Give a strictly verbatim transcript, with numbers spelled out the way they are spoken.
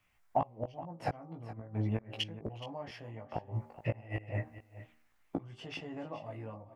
Abi o zaman temelde dönmemiz gerekecek. O zaman şey yapalım. Ee, ülke şeylerini ayıralım.